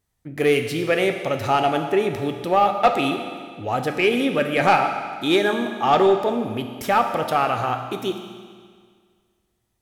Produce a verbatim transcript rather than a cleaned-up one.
अग्रे जीवने प्रधानमन्त्री भूत्वा अपि वाजपेयीवर्यः एनम् आरोपं मिथ्याप्रचारः इति